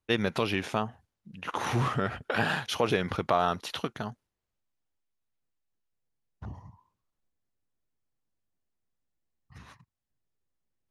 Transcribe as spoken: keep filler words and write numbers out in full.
Et maintenant j'ai faim. Du coup, je crois que j'allais me préparer un petit truc, hein.